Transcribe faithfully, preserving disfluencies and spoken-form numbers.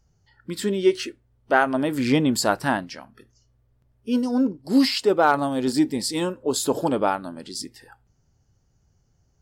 میتونی یک برنامه ویژه نیم ساعته انجام بدی. این اون گوشت برنامه ریزیت نیست، این اون استخون برنامه ریزیته.